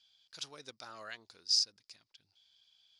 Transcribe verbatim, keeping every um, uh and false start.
"Cut away the bower anchors," said the captain.